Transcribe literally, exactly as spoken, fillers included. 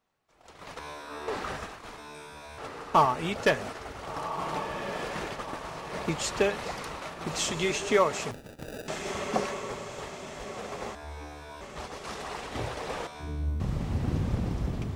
A, i ten. I cztery... I trzydzieści osiem.